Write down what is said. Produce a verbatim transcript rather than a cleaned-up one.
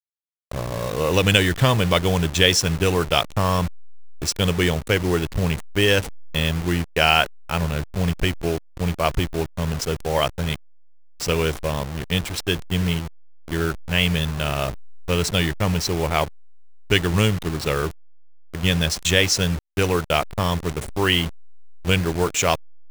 Uh, let me know you're coming by going to jason dillard dot com. It's going to be on February the twenty-fifth, and we've got, I don't know, twenty people, twenty-five people coming so far, I think. So if um, you're interested, give me your name and uh, let us know you're coming so we'll have bigger room to reserve. Again, that's jason dillard dot com for the free lender workshop